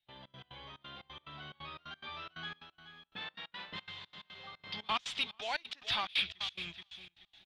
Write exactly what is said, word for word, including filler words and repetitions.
Du hast die Beutetasche gefunden.